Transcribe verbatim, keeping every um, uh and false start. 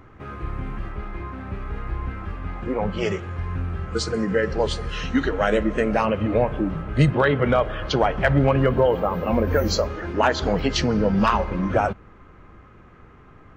You don't get it. Listen to me very closely. You can write everything down if you want to. Be brave enough to write every one of your goals down. But I'm going to tell you something. Life's going to hit you in your mouth, and you got